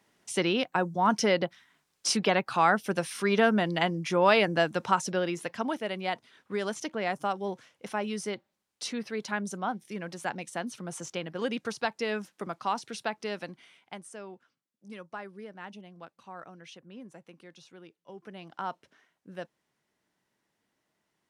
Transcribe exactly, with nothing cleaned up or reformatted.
city. I wanted to get a car for the freedom and, and joy and the, the possibilities that come with it. And yet, realistically, I thought, well, if I use it two, three times a month, you know, does that make sense from a sustainability perspective, from a cost perspective? And and so, you know, by reimagining what car ownership means, I think you're just really opening up the